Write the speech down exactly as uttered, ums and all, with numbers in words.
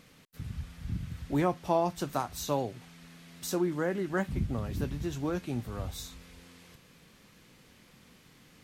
We are part of that soul, so we rarely recognize that it is working for us.